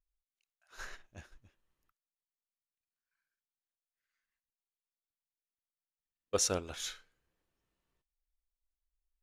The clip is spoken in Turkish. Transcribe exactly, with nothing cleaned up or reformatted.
Basarlar.